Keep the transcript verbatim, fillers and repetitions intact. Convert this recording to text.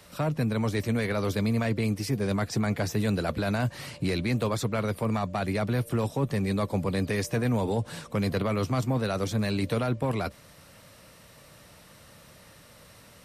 Jar tendremos diecinueve grados de mínima y veintisiete de máxima en Castellón de la Plana, y el viento va a soplar de forma variable, flojo, tendiendo a componente este de nuevo, con intervalos más moderados en el litoral por la